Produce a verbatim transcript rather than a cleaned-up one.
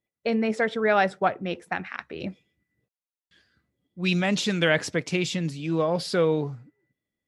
and they start to realize what makes them happy. We mentioned their expectations. You also